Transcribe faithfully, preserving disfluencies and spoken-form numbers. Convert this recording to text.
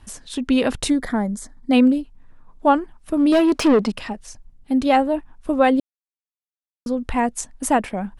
should be of two kinds, namely, one for mere utility cuts, and the other for volume puzzle pads, et cetera.